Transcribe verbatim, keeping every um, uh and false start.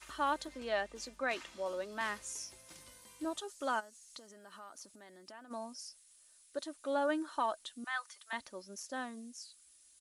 heart of the earth is a great wallowing mass, not of blood as in the hearts of men and animals, but of glowing hot melted metals and stones,